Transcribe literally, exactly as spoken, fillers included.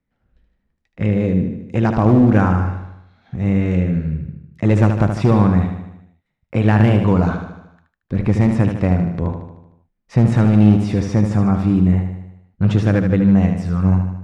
è, è la paura, è, è l'esaltazione, è la regola, perché senza il tempo, senza un inizio e senza una fine, non ci sarebbe il mezzo, no?